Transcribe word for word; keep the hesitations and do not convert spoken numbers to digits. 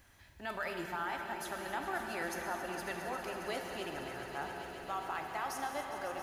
The number eighty-five comes from the number of years the company's been working with Feeding America. About five thousand of it will go to